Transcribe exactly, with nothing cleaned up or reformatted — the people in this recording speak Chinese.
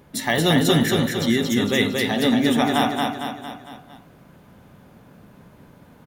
财政政策及准备财政预算案。